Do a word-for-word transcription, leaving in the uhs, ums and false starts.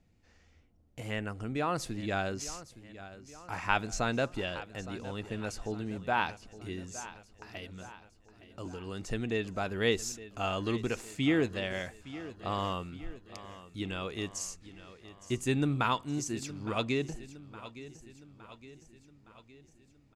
And I'm going to be honest with you guys, I haven't signed up yet, and the only thing that's holding me back is I'm a little intimidated by the race, uh, a little bit of fear there. Um, you know, it's it's in the mountains, it's rugged.